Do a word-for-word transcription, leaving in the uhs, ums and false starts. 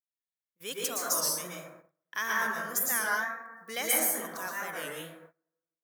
Victor Osimhen, Ahmad Musa, Blessing Okagbadare.